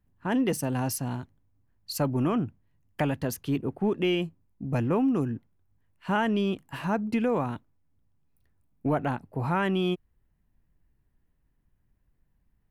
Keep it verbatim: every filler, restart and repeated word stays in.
hannde Salaasa. Sabu non, kala taskiiɗo kuuɗe ba lomnol haani habdilowa waɗa ko haani